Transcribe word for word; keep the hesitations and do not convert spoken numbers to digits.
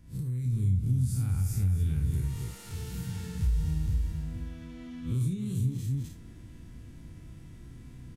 Lo impulsa hacia adelante. Los niños